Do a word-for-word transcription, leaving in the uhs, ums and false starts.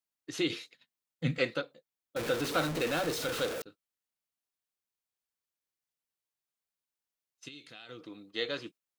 Sí, en ento entonces para entrenar es perfecto. Sí, claro, tú llegas y